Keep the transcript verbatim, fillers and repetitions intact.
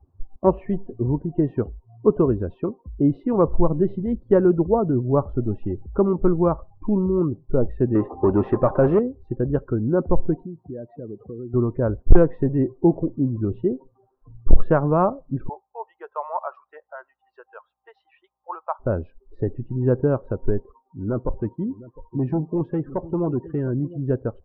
Ensuite, vous cliquez sur Autorisation, et ici on va pouvoir décider qui a le droit de voir ce dossier. Comme on peut le voir, tout le monde peut accéder au dossier partagé, c'est-à-dire que n'importe qui qui a accès à votre réseau local peut accéder au contenu du dossier. Pour Serva, il faut obligatoirement ajouter un utilisateur spécifique pour le partage. Cet utilisateur, ça peut être n'importe qui, mais je vous conseille fortement de créer un utilisateur